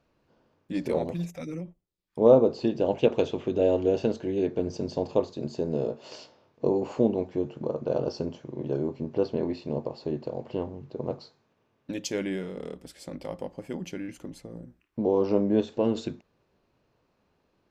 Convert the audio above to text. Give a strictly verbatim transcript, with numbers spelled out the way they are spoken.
Il était C'était rempli le stade alors? Ouais, bah tu sais, il était rempli après, sauf le derrière de la scène, parce que lui, il n'y avait pas une scène centrale, c'était une scène euh, au fond, donc euh, tout, bah, derrière la scène, tu- il n'y avait aucune place, mais oui, sinon, à part ça, il était rempli, hein, il était au max. Et tu y allais euh, parce que c'est un de tes rappeurs préférés ou tu y allais juste comme ça? Ouais. Bon, j'aime bien, c'est pas, c'est